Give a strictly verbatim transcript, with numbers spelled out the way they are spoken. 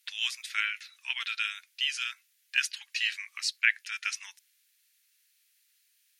Rosenfeld arbeitete diese destruktiven Aspekte des Nord